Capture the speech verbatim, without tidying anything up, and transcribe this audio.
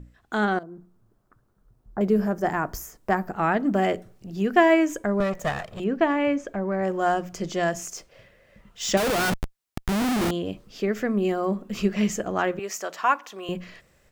Um, I do have the apps back on, but you guys are where it's at. You guys are where I love to just show up, hear from you. You guys, a lot of you still talk to me.